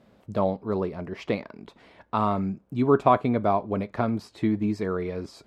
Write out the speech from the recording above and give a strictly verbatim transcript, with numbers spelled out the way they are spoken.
don't really understand. Um, you were talking about when it comes to these areas,